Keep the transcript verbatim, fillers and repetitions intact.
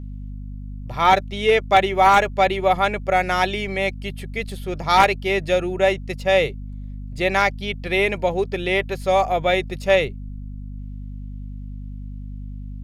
भारतीय परिवार परिवहन प्रणालीमे किछु किछु सुधारके जरूरति छै, जेनाकि ट्रेन बहुत लेटसँ अबैत छै।